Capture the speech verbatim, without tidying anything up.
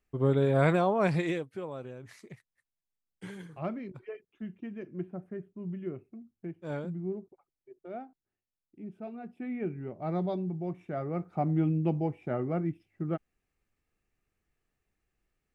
Böyle yani ama yapıyorlar yani. Abi bir de Türkiye'de mesela Facebook biliyorsun. Facebook'ta Evet. bir grup var mesela. İnsanlar şey yazıyor. Arabamda boş yer var. Kamyonumda boş yer var. İşte şurada